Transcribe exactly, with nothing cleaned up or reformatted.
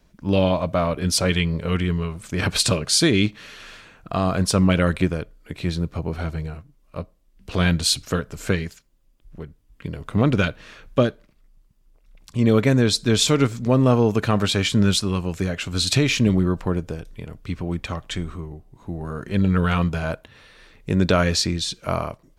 law about inciting odium of the Apostolic See. Uh, and some might argue that accusing the Pope of having a, a plan to subvert the faith would, you know, come under that. But, you know, again, there's there's sort of one level of the conversation, there's the level of the actual visitation, and we reported that, you know, people we talked to who, who were in and around that in the diocese uh,